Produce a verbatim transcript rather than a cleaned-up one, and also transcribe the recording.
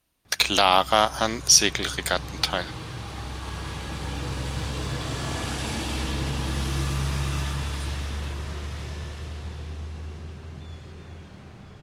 Clara an Segelregatten teil.